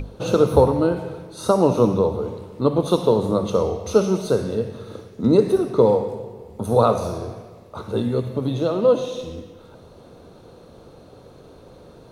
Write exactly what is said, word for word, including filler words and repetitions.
Reformy samorządowej. No bo co to oznaczało? Przerzucenie nie tylko władzy, ale i odpowiedzialności